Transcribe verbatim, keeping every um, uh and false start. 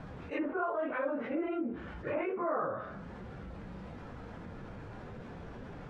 It felt like I was hitting paper.